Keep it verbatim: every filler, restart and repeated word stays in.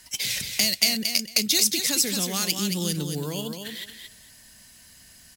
And and and, and just, and because, just because there's a lot of evil in the world, world